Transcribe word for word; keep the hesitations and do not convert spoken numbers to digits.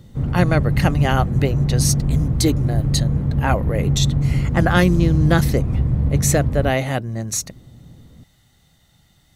I remember coming out and being just indignant and outraged, and I knew nothing except that I had an instinct.